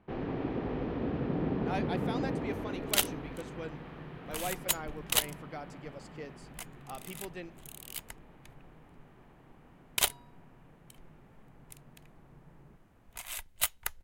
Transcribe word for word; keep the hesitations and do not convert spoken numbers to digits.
I, I found that to be a funny question because when my wife and I were praying for God to give us kids, uh, people didn't...